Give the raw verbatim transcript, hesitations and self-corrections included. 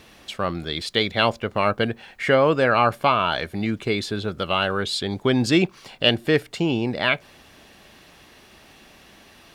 from the state health department show there are five new cases of the virus in Quincy and fifteen active.